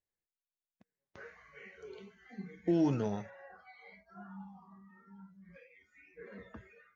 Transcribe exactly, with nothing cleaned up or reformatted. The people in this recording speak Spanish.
uno.